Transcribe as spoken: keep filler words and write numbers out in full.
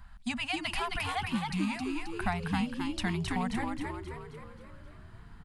You begin, you to, begin comprehend to comprehend me, do you? Do you? cried, cried, cried, turning toward her.